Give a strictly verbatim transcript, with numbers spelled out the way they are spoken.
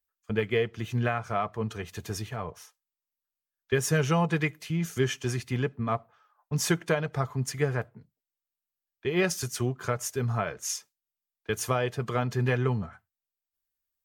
von der gelblichen Lache ab und richtete sich auf. Der Sergeant-Detektiv wischte sich die Lippen ab und zückte eine Packung Zigaretten. Der erste Zug kratzte im Hals, der zweite brannte in der Lunge.